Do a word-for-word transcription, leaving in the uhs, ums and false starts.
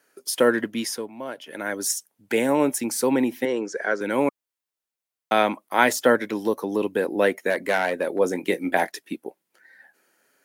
started to be so much, and I was balancing so many things as an owner. Um, I started to look a little bit like that guy that wasn't getting back to people.